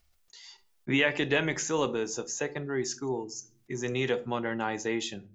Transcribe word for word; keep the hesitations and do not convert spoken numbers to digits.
The academic syllabus of secondary schools is in need of modernization.